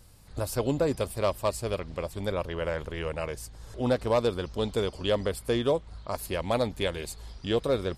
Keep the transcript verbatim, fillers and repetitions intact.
la segunda y tercera fase de recuperación de la ribera del río Henares. Una que va desde el puente de Julián Besteiro hacia Manantiales y otra desde el